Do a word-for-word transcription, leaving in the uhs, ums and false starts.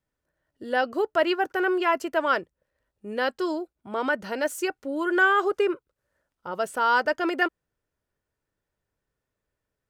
लघुपरिवर्तनं याचितवान्, न तु मम धनस्य पूर्णाहुतिम्। अवसादकमिदम्।